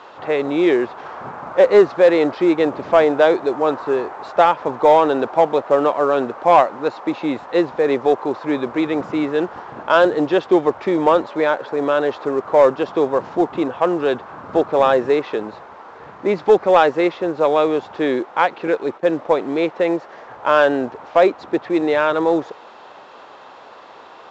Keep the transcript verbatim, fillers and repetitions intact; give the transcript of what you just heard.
ten years, it is very intriguing to find out that once the staff have gone and the public are not around the park, this species is very vocal through the breeding season, and in just over two months we actually managed to record just over fourteen hundred vocalizations. These vocalizations allow us to accurately pinpoint matings and fights between the animals